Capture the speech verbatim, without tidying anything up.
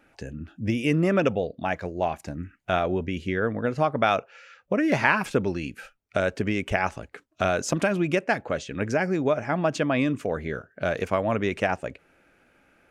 The inimitable Michael Lofton uh, will be here, and we're going to talk about what do you have to believe uh, to be a Catholic? Uh, sometimes we get that question. Exactly what, how much am I in for here uh, if I want to be a Catholic?